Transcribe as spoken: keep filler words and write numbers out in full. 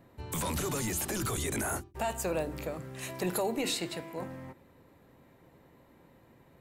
Wątroba jest tylko jedna. Pa, córeńko, tylko ubierz się ciepło.